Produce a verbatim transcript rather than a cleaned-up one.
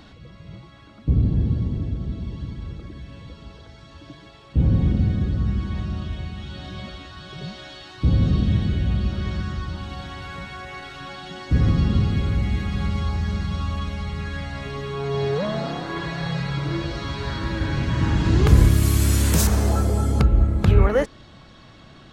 You are listening.